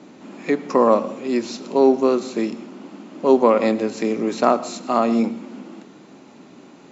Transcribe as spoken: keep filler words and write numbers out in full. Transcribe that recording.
April is over, the, over and the results are in.